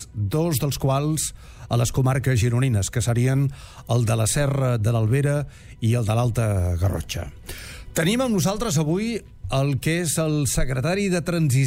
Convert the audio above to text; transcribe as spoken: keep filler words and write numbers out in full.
dos dels quals a les comarques gironines, que serien el de la Serra de l'Albera i el de l'Alta Garrotxa. Tenim amb nosaltres avui el que és el secretari de Transició